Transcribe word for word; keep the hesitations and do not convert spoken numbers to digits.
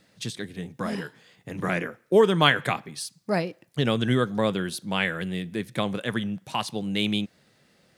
just are getting brighter and brighter. Or they're Meyer copies. Right. You know, the New York Brothers Meyer, and they, they've gone with every possible naming